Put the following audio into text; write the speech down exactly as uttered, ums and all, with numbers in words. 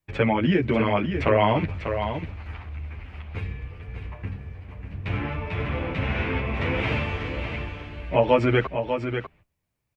احتمالی دونالد ترامپ ترامپ آغاز بک آغاز بک